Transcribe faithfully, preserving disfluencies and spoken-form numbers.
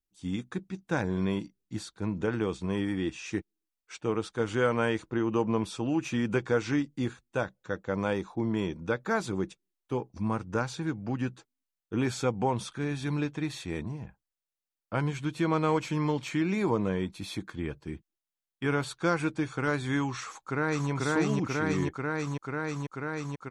такие капитальные и скандалезные вещи, что, расскажи она их при удобном случае и докажи их так, как она их умеет доказывать, то в Мордасове будет лиссабонское землетрясение. А между тем она очень молчалива на эти секреты и расскажет их разве уж в крайнем, в крайне, крайне, крайне, крайне, крайне, крайне,